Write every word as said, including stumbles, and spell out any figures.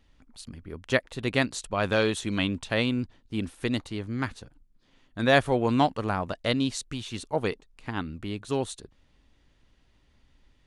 This may be objected against by those who maintain the infinity of matter, and therefore will not allow that any species of it can be exhausted.